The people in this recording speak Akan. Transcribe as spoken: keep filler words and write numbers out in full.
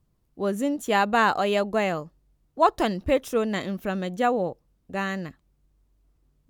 wɔ Zintiaba a ɔyɛ Goil. Wɔtɔn petro na mframagya wɔ Ghana.